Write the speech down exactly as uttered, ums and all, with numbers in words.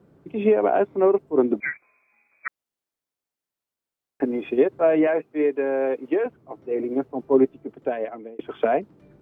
Het is hier uitgenodigd voor een debat. Georganiseerd, waar juist weer de jeugdafdelingen van politieke partijen aanwezig zijn.